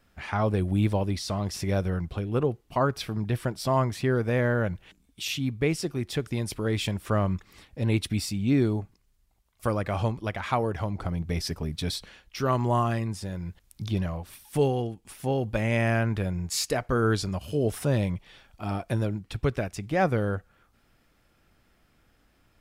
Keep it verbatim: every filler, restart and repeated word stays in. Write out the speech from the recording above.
how they weave all these songs together and play little parts from different songs here or there. And she basically took the inspiration from an H B C U for like a home, like a Howard Homecoming, basically just drum lines and, you know, full, full band and steppers and the whole thing. Uh, and then to put that together